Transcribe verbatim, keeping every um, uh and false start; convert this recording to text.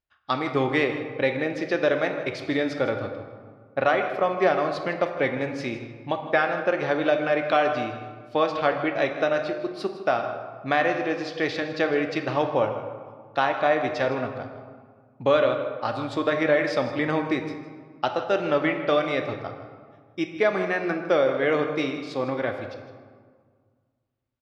आम्ही दोघे प्रेग्नन्सीच्या दरम्यान एक्सपिरियन्स करत होतो. Right from the announcement of pregnancy, मग त्यानंतर घ्यावी लागणारी काळजी, फर्स्ट हार्टबीट ऐकतानाची उत्सुकता, मॅरेज रजिस्ट्रेशनच्या वेळीची धावपळ, काय काय विचारू नका. बरं, अजूनसुद्धा ही राईड संपली नव्हतीच. आता तर नवीन टर्न येत होता. इतक्या महिन्यांनंतर वेळ होती सोनोग्राफीची.